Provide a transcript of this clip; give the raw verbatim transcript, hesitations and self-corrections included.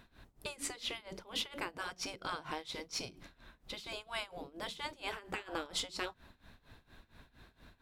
意思是同时感到饥饿和生气，这是因为我们的身体和大脑是相